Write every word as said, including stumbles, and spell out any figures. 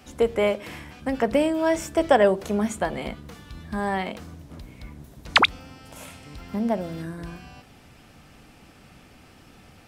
来てて、なんか電話してたら起きましたね。はい。なんだろうな。